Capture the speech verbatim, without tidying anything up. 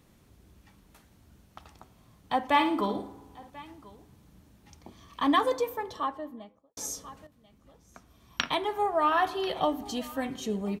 A bangle. A bangle. Another different type of necklace. Type of necklace. And a variety of different jewelry